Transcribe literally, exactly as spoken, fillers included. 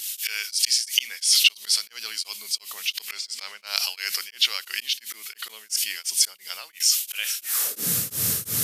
This is Ines, čo sme sa nevedeli zhodnúť celkom, čo to presne znamená, ale je to niečo ako Inštitút ekonomických a sociálnych analýz. Presne.